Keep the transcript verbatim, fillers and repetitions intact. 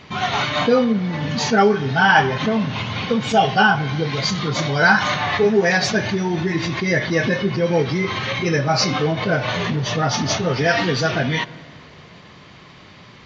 tão extraordinária, tão, tão saudável, digamos assim, para se morar, como esta que eu verifiquei aqui, até pedi ao Valdir que levasse em conta nos próximos projetos exatamente